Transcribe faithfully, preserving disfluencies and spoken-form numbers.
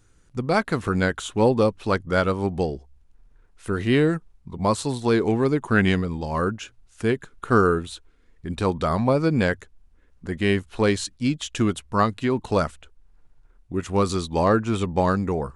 The back of her neck swelled up like that of a bull. For here, the muscles lay over the cranium in large, thick curves until down by the neck they gave place each to its bronchial cleft, which was as large as a barn door.